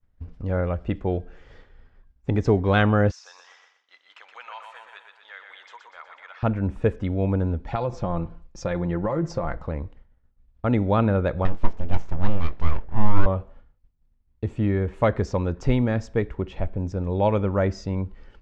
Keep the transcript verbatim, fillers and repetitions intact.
You know, like people think it's all glamorous. And you, you can win often, but you know, when you're talking about when you got one hundred fifty women in the peloton, say when you're road cycling, only one out of that one hundred fifty gets to win. Or if you focus on the team aspect, which happens in a lot of the racing,